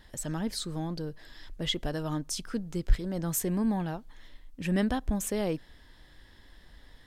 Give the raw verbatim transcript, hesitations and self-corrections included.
Ça m'arrive souvent de, bah, je sais pas, d'avoir un petit coup de déprime, et dans ces moments-là, je vais même pas penser à